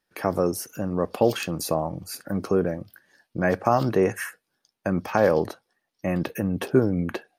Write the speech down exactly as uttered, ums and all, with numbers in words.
covers in Repulsion songs, including "Napalm Death", "Impaled", and "Entombed".